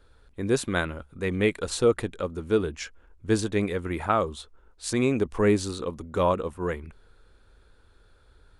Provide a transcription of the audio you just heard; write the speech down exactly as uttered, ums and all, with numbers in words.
In this manner, they make a circuit of the village, visiting every house, singing the praises of the God of rain.